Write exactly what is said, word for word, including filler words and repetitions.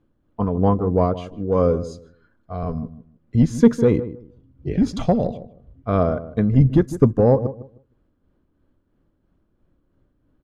on a longer watch was um, he's six eight. Yeah. He's tall. Uh, and he gets the ball.